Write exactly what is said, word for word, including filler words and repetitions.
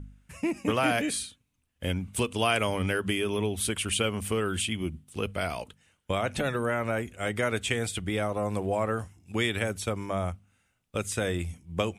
relax, and flip the light on, and there'd be a little six or seven footer. She would flip out. Well, I turned around. I, I got a chance to be out on the water. We had had some, uh, let's say, boat